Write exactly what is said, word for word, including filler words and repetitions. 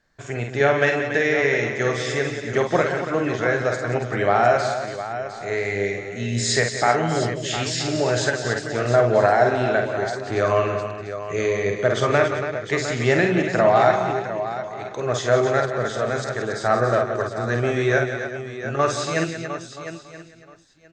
Definitivamente, yo siento, yo por ejemplo mis redes las tengo privadas eh, y separo muchísimo esa cuestión laboral y la cuestión eh, personal, que si bien en mi trabajo he conocido a algunas personas que les abro las puertas de mi vida, no siento,